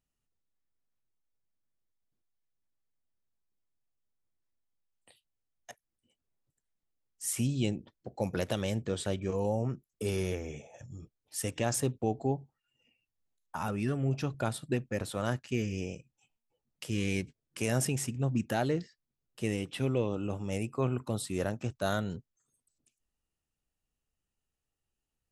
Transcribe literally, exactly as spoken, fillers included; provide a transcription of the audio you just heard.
Sí, en- completamente. O sea, yo eh, sé que hace poco ha habido muchos casos de personas que, que quedan sin signos vitales, que de hecho lo- los médicos lo consideran que están,